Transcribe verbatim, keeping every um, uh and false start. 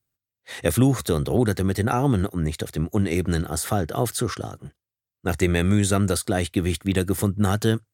Er fluchte und ruderte mit den Armen, um nicht auf dem unebenen Asphalt aufzuschlagen. Nachdem er mühsam das Gleichgewicht wiedergefunden hatte,